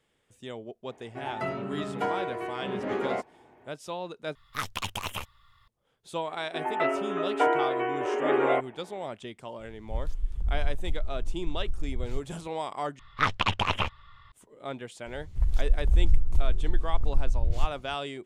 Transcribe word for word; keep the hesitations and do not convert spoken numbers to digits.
you know, what they have. And the reason why they're fine is because that's all that that's. So I, I think a team like Chicago, who is struggling, who doesn't want Jay Cutler anymore, I, I think a, a team like Cleveland, who doesn't want R J under center, I, I think uh, Jimmy Garoppolo has a lot of value